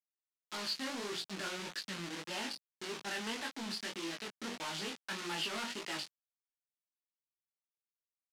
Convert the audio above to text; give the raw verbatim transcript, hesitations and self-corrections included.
El seu ús del luxemburguès li permet aconseguir aquest propòsit amb major eficàcia.